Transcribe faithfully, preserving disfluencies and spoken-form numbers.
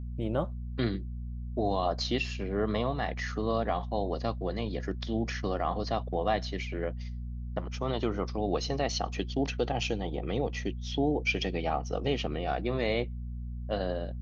你呢？嗯，我其实没有买车，然后我在国内也是租车，然后在国外其实怎么说呢？就是说我现在想去租车，但是呢也没有去租，是这个样子。为什么呀？因为呃